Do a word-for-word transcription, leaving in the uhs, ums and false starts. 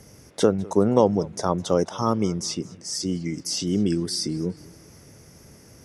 儘管我們站在他面前是如此渺小